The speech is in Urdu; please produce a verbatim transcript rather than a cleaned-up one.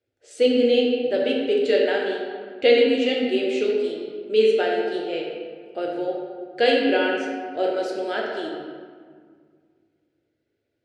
سنگھ نے دی بگ پکچر نامی ٹیلی ویژن گیم شو کی میزبانی کی ہے اور وہ کئی برانڈز اور مصنوعات کی